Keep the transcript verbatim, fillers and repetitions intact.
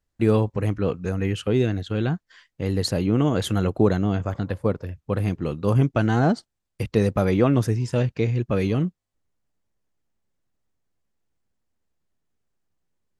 Por ejemplo, de donde yo soy, de Venezuela, el desayuno es una locura, ¿no? Es bastante fuerte. Por ejemplo, dos empanadas, este de pabellón, no sé si sabes qué es el pabellón.